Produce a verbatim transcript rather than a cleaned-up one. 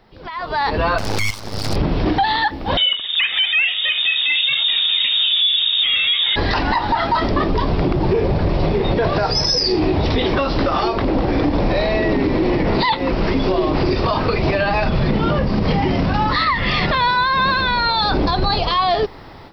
Baba. Get up. Can you stop? Hey, people. Oh, get out. Oh, shit. Oh, I'm like,